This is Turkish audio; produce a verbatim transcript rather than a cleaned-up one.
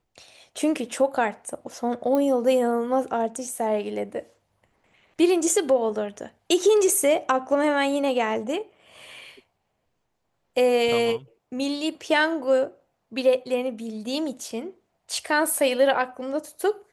Çünkü çok arttı. O son on yılda inanılmaz artış sergiledi. Birincisi bu olurdu. İkincisi aklıma hemen yine geldi. Ee, Tamam. Milli Piyango biletlerini bildiğim için çıkan sayıları aklımda tutup